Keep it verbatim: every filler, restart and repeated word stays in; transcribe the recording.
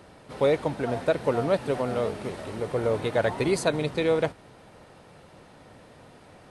poder complementar con lo nuestro, con lo que, con lo que caracteriza al Ministerio de Obras